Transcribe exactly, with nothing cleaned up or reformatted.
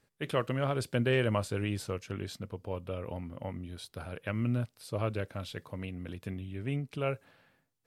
Det är klart, om jag hade spenderat massa research och lyssnat på poddar om, om just det här ämnet så hade jag kanske kommit in med lite nya vinklar.